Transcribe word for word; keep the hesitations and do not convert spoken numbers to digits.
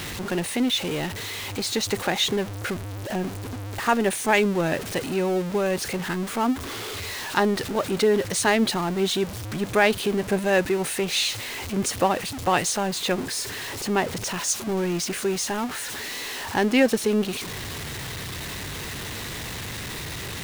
I'm going to finish here. It's just a question of um, having a framework that your words can hang from. And what you're doing at the same time is you, you're breaking the proverbial fish into bite, bite-sized chunks to make the task more easy for yourself. And the other thing you can